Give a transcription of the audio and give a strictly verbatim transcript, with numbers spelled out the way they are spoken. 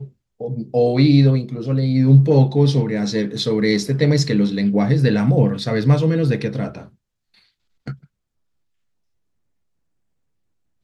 o- oído, incluso leído un poco sobre, hacer, sobre este tema, es que los lenguajes del amor, ¿sabes más o menos de qué trata?